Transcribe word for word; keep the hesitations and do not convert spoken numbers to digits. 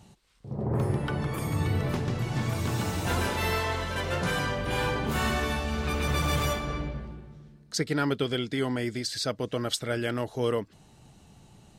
Ξεκινάμε το δελτίο με ειδήσεις από τον Αυστραλιανό χώρο.